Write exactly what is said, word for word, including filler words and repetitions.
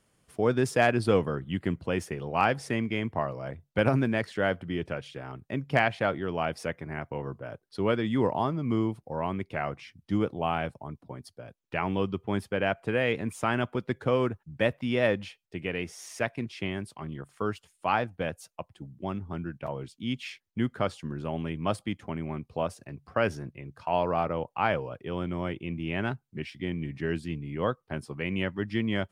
Before this ad is over, you can place a live same-game parlay, bet on the next drive to be a touchdown, and cash out your live second-half over bet. So whether you are on the move or on the couch, do it live on PointsBet. Download the PointsBet app today and sign up with the code BetTheEdge to get a second chance on your first five bets up to one hundred dollars each. New customers only, must be twenty-one plus and present in Colorado, Iowa, Illinois, Indiana, Michigan, New Jersey, New York, Pennsylvania, Virginia,